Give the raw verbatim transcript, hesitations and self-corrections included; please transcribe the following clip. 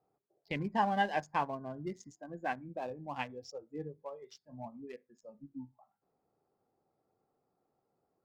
که می‌تواند از توانایی سیستم زمین برای مهیاسازی رفاه اجتماعی و اقتصادی دور کند.